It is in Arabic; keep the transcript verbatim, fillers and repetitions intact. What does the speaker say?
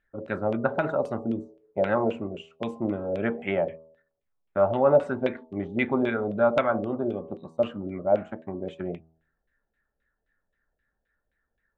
وهكذا، ما بتدخلش اصلا فلوس، يعني هو مش مش قسم ربحي يعني. فهو نفس الفكره، مش دي كل ده تبع البنود اللي ما بتتاثرش بالمبيعات بشكل مباشر يعني.